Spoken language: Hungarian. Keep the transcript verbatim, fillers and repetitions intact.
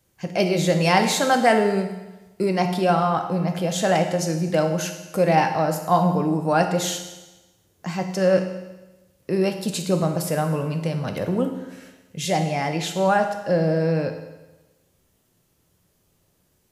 hát egyrészt zseniálisan ad elő, ő neki, a, ő neki a selejtező videós köre az angolul volt, és hát ő egy kicsit jobban beszél angolul, mint én magyarul. Zseniális volt.